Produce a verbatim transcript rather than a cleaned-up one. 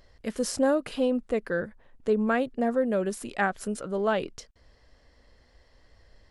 If the snow came thicker, they might never notice the absence of the light.